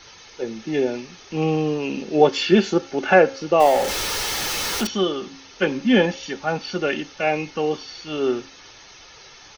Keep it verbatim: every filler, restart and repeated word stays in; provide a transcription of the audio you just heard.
本地人，嗯，我其实不太知道，就是本地人喜欢吃的，一般都是